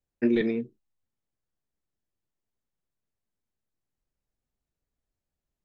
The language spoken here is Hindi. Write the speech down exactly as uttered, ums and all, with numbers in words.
लेनी है।